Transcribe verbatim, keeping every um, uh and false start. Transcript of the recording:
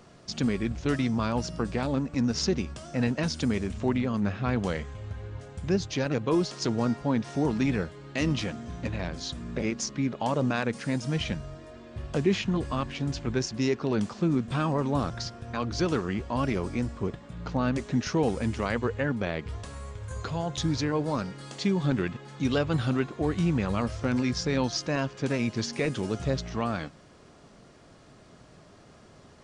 estimated thirty miles per gallon in the city, and an estimated forty on the highway. This Jetta boasts a one point four liter engine, and has an eight-speed automatic transmission. Additional options for this vehicle include power locks, auxiliary audio input, climate control and driver airbag. Call two oh one, two hundred, eleven hundred or email our friendly sales staff today to schedule a test drive.